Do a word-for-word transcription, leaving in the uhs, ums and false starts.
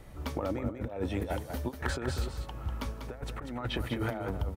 What I mean by that is you got Lexus. That's pretty much if you have